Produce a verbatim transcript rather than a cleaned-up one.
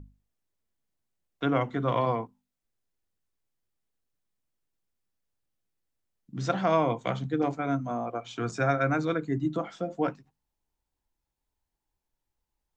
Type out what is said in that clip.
طلعوا كده اه. بصراحة اه، فعشان كده هو فعلا ما راحش، بس انا عايز اقول لك هي دي تحفة في وقت.